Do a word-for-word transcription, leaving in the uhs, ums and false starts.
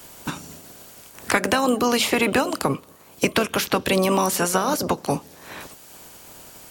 Когда он был еще ребенком и только что принимался за азбуку,